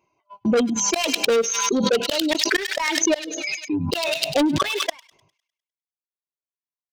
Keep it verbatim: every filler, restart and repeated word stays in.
de insectos y pequeños crustáceos que encuentran